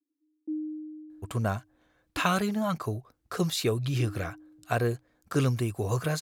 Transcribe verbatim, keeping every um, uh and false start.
सावथुना थारैनो आंखौ खोमसिआव गिहोग्रा आरो गोलोमदै गहोग्रा